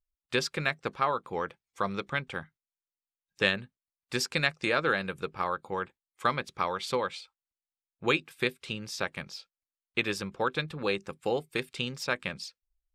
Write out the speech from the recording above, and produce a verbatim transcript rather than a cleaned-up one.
disconnect the power cord from the printer. Then, disconnect the other end of the power cord from its power source. Wait fifteen seconds. It is important to wait the full fifteen seconds